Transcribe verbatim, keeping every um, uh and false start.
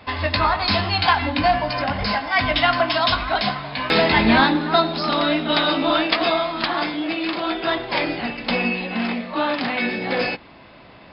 Đừng khó để đứng im lặng một nơi một chỗ để chẳng ai tìm ra mình đó mặt cỡ. Ngàn tóc rồi bờ môi khô.